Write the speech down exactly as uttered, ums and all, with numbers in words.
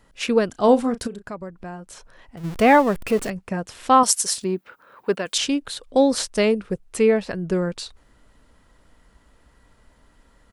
She went over to the cupboard bed, and there were Kit and Kat fast asleep, with their cheeks all stained with tears and dirt.